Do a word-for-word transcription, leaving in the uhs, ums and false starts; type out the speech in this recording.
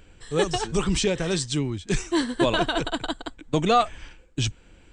درك مشات علاش تزوج فوالا دونك لا